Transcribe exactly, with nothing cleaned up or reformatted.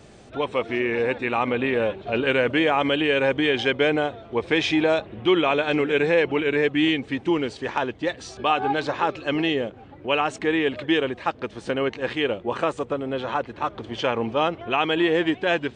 توفى في هذه العملية الإرهابية، عملية إرهابية جبانة وفاشلة تدل على أن الإرهاب والإرهابيين في تونس في حالة يأس بعد النجاحات الأمنية والعسكرية الكبيرة اللي تحققت في السنوات الأخيرة، وخاصة النجاحات اللي تحققت في شهر رمضان. العملية هذه تهدف